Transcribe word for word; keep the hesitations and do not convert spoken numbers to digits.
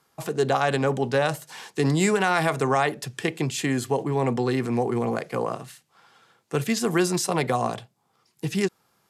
prophet that died a noble death, then you and I have the right to pick and choose what we want to believe and what we want to let go of. But if he's the risen Son of God, if he is